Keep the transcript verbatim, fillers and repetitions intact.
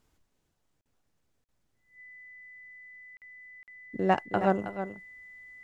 لا، غلط.